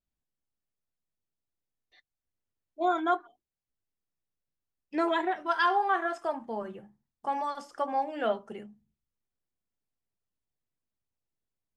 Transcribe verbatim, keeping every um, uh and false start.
No, no, no, arro- hago un arroz con pollo, como, como un locrio.